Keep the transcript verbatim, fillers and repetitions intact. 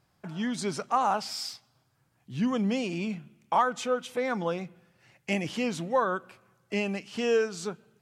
uses us, you and me, our church family, in his work, in his